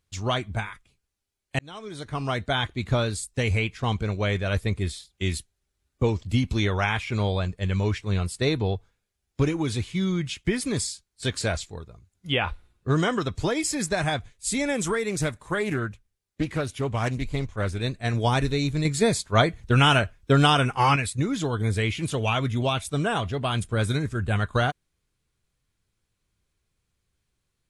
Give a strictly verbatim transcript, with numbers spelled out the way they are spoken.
right back. And not only does it come right back because they hate Trump in a way that I think is is both deeply irrational and, and emotionally unstable, but it was a huge business success for them. Yeah. Remember, the places that have C N N's ratings have cratered because Joe Biden became president, and why do they even exist, right? They're not a they're not an honest news organization, so why would you watch them now? Joe Biden's president if you're a Democrat.